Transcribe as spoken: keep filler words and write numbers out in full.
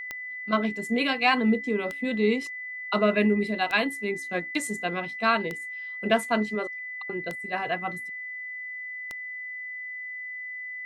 mache ich das mega gerne mit dir oder für dich. Aber wenn du mich ja da reinzwingst, vergiss es, dann mache ich gar nichts. Und das fand ich immer so spannend, dass die da halt einfach das